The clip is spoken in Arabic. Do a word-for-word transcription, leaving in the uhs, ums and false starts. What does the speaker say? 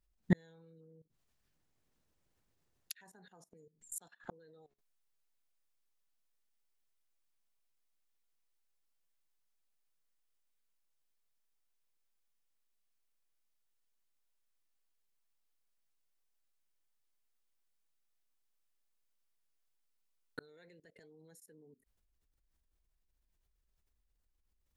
آمم حسن حسني، صح الله ينور. الراجل ده كان ممثل ممتاز.